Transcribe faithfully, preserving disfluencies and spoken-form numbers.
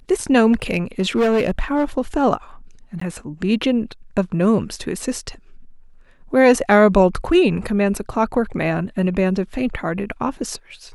This Gnome King is really a powerful fellow, and has a legion of gnomes to assist him, whereas Aribald Queen commands a clockwork man and a band of faint-hearted officers.